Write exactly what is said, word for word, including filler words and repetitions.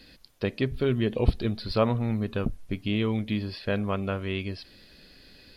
Der Gipfel wird oft im Zusammenhang mit der Begehung dieses Fernwanderweges